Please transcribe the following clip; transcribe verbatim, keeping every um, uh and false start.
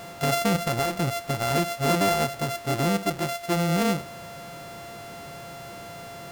Aus dem Verwaltungsbereich wurde auch das berühmte Bistüm München